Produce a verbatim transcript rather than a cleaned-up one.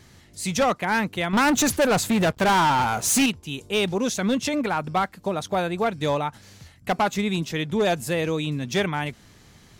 Si gioca anche a Manchester la sfida tra City e Borussia Mönchengladbach, con la squadra di Guardiola capace di vincere due a zero in Germania.